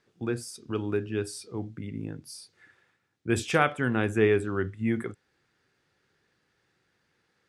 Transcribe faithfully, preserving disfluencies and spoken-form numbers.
religious obedience. This chapter in Isaiah is a rebuke of